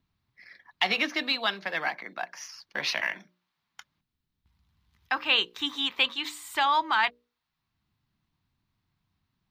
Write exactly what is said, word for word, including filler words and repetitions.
I think it's going to be one for the record books, for sure. Okay, Kiki, thank you so much.